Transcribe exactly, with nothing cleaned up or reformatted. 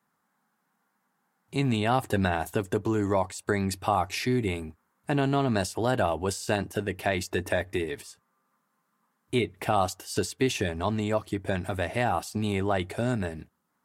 In the aftermath of the Blue Rock Springs Park shooting, an anonymous letter was sent to the case detectives. It cast suspicion on the occupant of a house near Lake Herman,